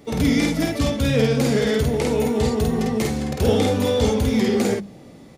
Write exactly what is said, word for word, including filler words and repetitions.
Dite dove